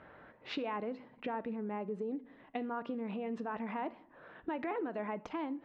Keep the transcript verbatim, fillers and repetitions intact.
she added, dropping her magazine and locking her hands about her head. My grandmother had ten.